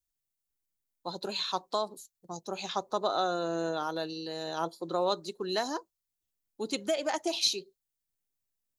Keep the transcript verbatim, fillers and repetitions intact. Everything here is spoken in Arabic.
وهتروحي حاطاه وهتروحي حاطاه بقى على ال- على الخضروات دي كلها، وتبدأي بقى تحشي.